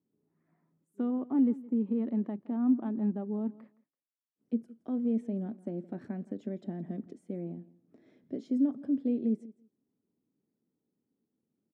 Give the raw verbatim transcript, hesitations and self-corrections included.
So only stay here in the camp and in the work. It's obviously not safe for Khansa to return home to Syria, but she's not completely